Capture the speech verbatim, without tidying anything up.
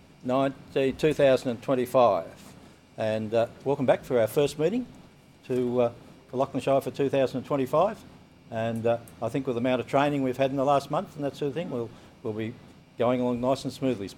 ninth, two thousand twenty-five. And uh, welcome back for our first meeting to uh, for Lachlan Shire for two thousand twenty-five. And uh, I think with the amount of training we've had in the last month and that sort of thing, we'll, we'll be going along nice and smoothly.